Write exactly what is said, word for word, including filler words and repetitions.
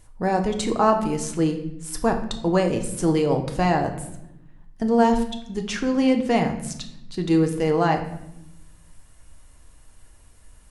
rather too obviously swept away silly old fads, and left the truly advanced to do as they like.